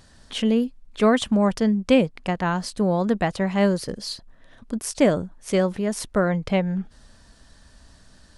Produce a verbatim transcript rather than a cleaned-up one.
Actually, George Morton did get asked to all the better houses, but still Sylvia spurned him.